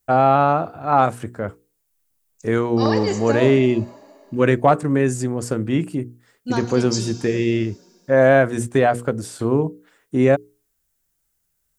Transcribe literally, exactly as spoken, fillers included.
A, a África. Eu Olha só. morei, morei quatro meses em Moçambique e Não depois eu acredito. visitei, é, visitei a África do Sul.